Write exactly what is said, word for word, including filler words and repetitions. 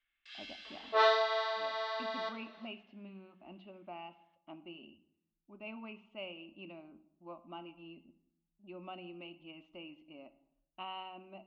I guess, yeah. yeah. It's a great place to move and to invest and be. Well, they always say, you know, what money, your money you made here stays here. Um,